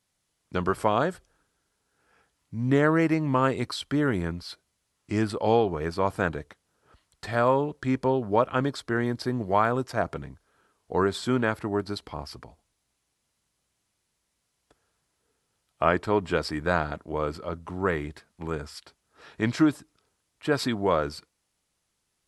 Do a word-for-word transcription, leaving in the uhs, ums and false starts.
Number five, narrating my experience is always authentic. Tell people what I'm experiencing while it's happening, or as soon afterwards as possible. I told Jesse that was a great list. In truth, Jesse was